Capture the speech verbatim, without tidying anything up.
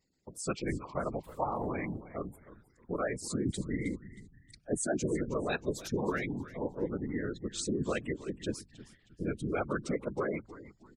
such an incredible following of what I assume to be essentially relentless touring over the years, which seems like it would just, you know, if you ever take a break,